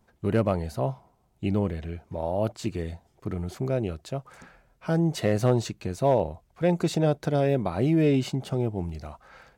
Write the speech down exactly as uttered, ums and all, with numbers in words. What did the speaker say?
노래방에서 이 노래를 멋지게 부르는 순간이었죠. 한재선 씨께서 프랭크 시나트라의 마이 웨이 신청해 봅니다.